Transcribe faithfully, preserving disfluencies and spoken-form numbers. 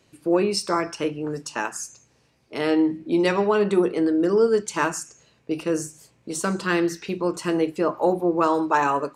before you start taking the test. And you never want to do it in the middle of the test, because you sometimes people tend to feel overwhelmed by all the